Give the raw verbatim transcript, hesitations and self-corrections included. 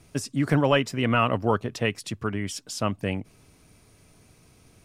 You can relate to the amount of work it takes to produce something